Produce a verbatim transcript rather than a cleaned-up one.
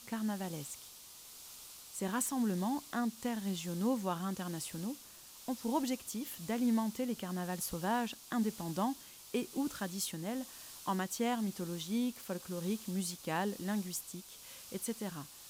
carnavalesques. Ces rassemblements interrégionaux, voire internationaux, ont pour objectif d'alimenter les carnavals sauvages, indépendants et ou traditionnels en matière mythologique, folklorique, musicale, linguistique, et cetera,